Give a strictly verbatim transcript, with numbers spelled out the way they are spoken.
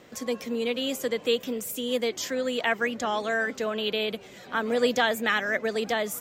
to the community so that they can see that truly every dollar donated um, really does matter. It really does